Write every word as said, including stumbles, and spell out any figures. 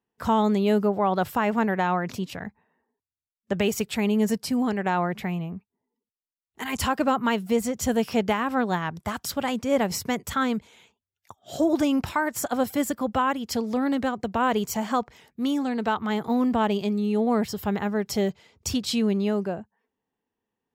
call in the yoga world a five hundred hour teacher. The basic training is a two hundred hour training. And I talk about my visit to the cadaver lab. That's what I did. I've spent time holding parts of a physical body to learn about the body, to help me learn about my own body and yours if I'm ever to teach you in yoga.